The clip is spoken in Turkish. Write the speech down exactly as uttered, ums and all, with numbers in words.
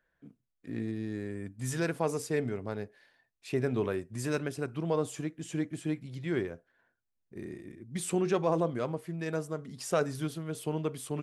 Ee, dizileri fazla sevmiyorum. Hani şeyden dolayı. Diziler mesela durmadan sürekli sürekli sürekli gidiyor ya. Ee, bir sonuca bağlanmıyor ama filmde en azından bir iki saat izliyorsun ve sonunda bir sonuç